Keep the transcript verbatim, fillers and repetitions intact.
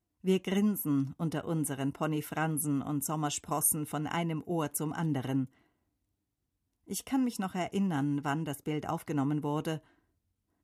Wir grinsen unter unseren Ponyfransen und Sommersprossen von einem Ohr zum anderen. Ich kann mich noch erinnern, wann das Bild aufgenommen wurde.